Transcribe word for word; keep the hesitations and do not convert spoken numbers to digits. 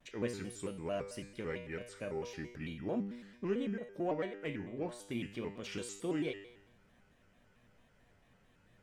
восемьсот двадцать килогерц хороший прием. Время Коваль, Львов с третьего по шестое.